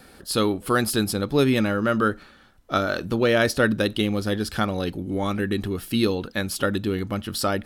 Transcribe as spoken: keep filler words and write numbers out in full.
So, for instance, in Oblivion, I remember uh, the way I started that game was I just kind of like wandered into a field and started doing a bunch of side